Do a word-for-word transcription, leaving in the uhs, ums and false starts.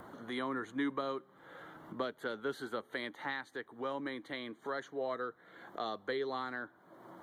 the owner's new boat. But uh, this is a fantastic, well-maintained freshwater uh, bayliner